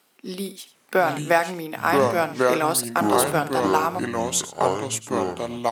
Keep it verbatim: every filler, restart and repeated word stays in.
lide børn, hverken mine egne børn, eller også andres børn, der larmer. Eller også andres børn, der larmer.